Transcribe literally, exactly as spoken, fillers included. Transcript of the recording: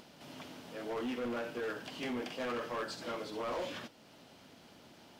and will even let their human counterparts come as well.